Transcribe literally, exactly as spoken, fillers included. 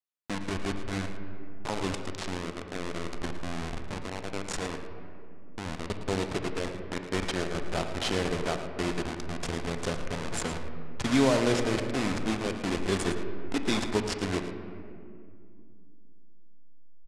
To you, our listeners, please, we want you to visit. Get these books for you.